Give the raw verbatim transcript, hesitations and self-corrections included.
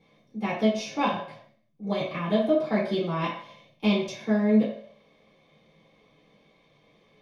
that the truck went out of the parking lot and turned